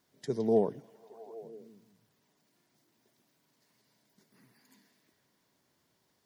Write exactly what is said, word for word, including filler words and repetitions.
to the Lord.